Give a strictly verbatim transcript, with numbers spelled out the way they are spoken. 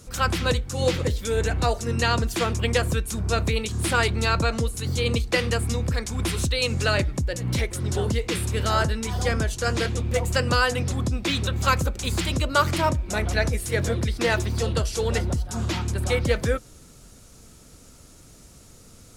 Kratz mal die Kurve, ich würde auch nen Namensrun bringen, das wird super wenig zeigen, aber muss ich eh nicht, denn das Noob kann gut so stehen bleiben. Dein Textniveau hier ist gerade nicht einmal Standard, du pickst dann mal nen guten Beat und fragst, ob ich den gemacht hab. Mein Klang ist ja wirklich nervig und auch schon echt nicht gut, das geht ja wirklich.